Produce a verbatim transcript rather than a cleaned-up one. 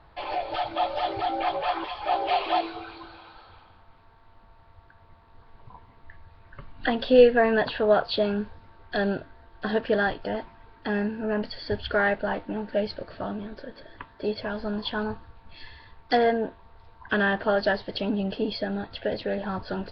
Thank you very much for watching. Um, I hope you liked it. Um, remember to subscribe, like me on Facebook, follow me on Twitter. Details on the channel. Um, and I apologise for changing keys so much, but it's really hard sometimes.